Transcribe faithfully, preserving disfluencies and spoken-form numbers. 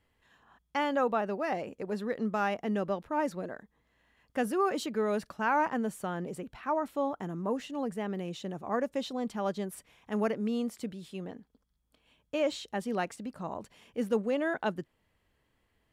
And oh, by the way, it was written by a Nobel Prize winner. Kazuo Ishiguro's Clara and the Sun is a powerful and emotional examination of artificial intelligence and what it means to be human. Ish, as he likes to be called, is the winner of the